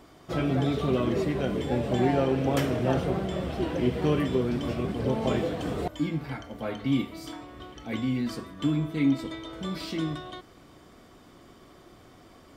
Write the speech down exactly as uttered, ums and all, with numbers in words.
Hacemos mucho la visita que consolida un más hermoso histórico entre nuestros dos países. Impact of ideas, ideas of doing things, of pushing